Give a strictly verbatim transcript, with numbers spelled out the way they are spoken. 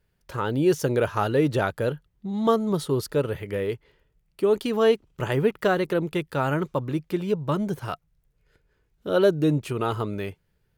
स्थानीय संग्रहालय जाकर मन मसोस कर रह गए क्योंकि वह एक प्राइवेट कार्यक्रम के कारण पब्लिक के लिए बंद था। गलत दिन चुना हमने।